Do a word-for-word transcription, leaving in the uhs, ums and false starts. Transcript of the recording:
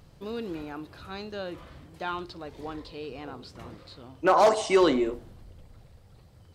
Moon me, I'm kinda down to like one K and I'm stunned, so. No, I'll heal you.